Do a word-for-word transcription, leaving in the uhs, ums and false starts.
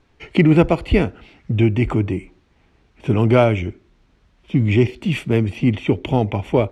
qu'il nous appartient de décoder. Ce langage suggestif, même s'il surprend parfois